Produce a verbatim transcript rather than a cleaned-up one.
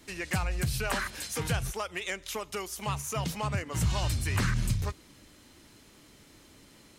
You got on your shelf, so just let me introduce myself. My name is Humpty.